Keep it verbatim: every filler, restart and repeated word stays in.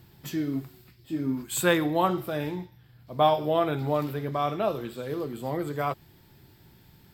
to, to say one thing about one and one thing about another. You say, hey, look, as long as the gospel